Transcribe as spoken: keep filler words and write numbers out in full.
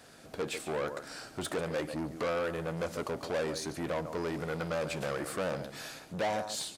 pitchfork, who's going to make you burn in a mythical place if you don't believe in an imaginary friend. That's